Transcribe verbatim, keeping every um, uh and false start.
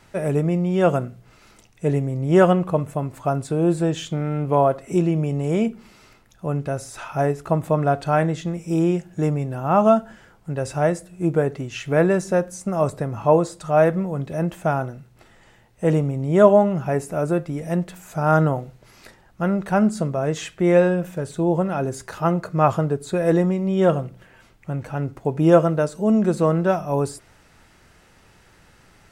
Eliminieren. Eliminieren kommt vom französischen Wort eliminer und das heißt, kommt vom lateinischen eliminare und das heißt über die Schwelle setzen, aus dem Haus treiben und entfernen. Eliminierung heißt also die Entfernung. Man kann zum Beispiel versuchen, alles Krankmachende zu eliminieren. Man kann probieren, das Ungesunde aus